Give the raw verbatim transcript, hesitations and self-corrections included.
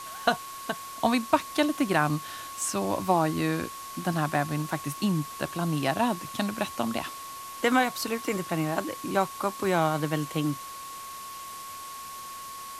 Om vi backar lite grann så var ju den här bebisen faktiskt inte planerad. Kan du berätta om det? Den var absolut inte planerad. Jakob och jag hade väl tänkt